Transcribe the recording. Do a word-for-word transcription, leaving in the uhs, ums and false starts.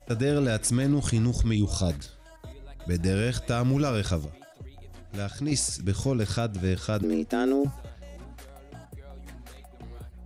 תדר לעצמנו חינוך מיוחד, בדרך תעמולה רחבה. להכניס בכל אחד ואחד מאיתנו